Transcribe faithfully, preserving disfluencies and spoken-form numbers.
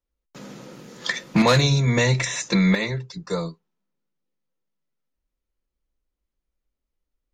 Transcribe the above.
Money makes the mayor to go.